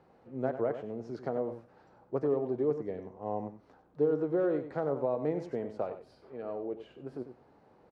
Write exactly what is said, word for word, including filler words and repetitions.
in that direction, and this is kind of what they were able to do with the game. Um, they're the very kind of uh, mainstream sites, you know, which this is